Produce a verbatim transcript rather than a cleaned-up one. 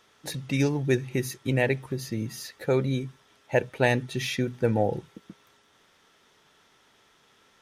To deal with his inadequacies, Cody had planned to shoot them all.